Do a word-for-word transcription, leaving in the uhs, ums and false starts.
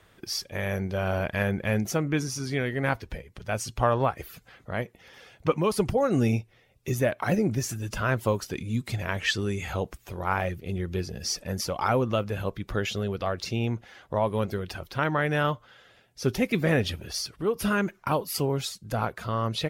And uh, and and some businesses, you know, you're going to have to pay, but that's just part of life, right? But most importantly is that I think this is the time, folks, that you can actually help thrive in your business. And so I would love to help you personally with our team. We're all going through a tough time right now. So take advantage of us. real time outsource dot com. Check